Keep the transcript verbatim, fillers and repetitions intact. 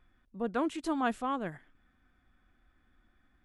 But don't you tell my father.